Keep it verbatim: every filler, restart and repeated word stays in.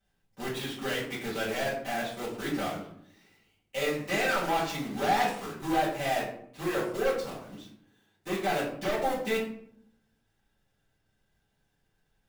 which is great because I'd had Asheville three times. And then I'm watching Radford, who I've had three or four times. They've got a double-digit